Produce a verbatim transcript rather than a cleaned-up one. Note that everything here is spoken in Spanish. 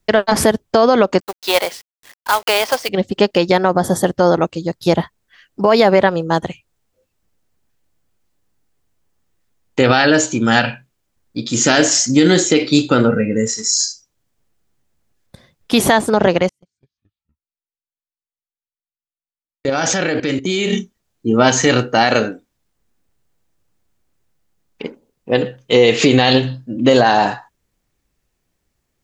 quiero hacer todo lo que tú quieres, aunque eso signifique que ya no vas a hacer todo lo que yo quiera. Voy a ver a mi madre. Te va a lastimar y quizás yo no esté aquí cuando regreses. Quizás no regrese. Te vas a arrepentir y va a ser tarde. Bueno, eh, final de la